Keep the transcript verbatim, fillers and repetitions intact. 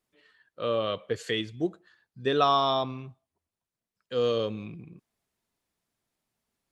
pe Facebook, de la